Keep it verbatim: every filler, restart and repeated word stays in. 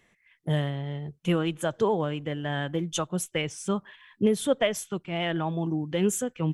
eh, teorizzatori del, del gioco stesso, nel suo testo che è l'Homo Ludens, che è un